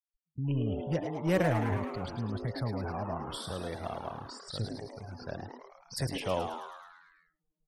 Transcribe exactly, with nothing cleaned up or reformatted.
Niin, Jere on ehdottomasti mun mielestä, eikö se ollut ihan avaamassa? Se oli ihan avaamassa, se, se oli ihan se, se show.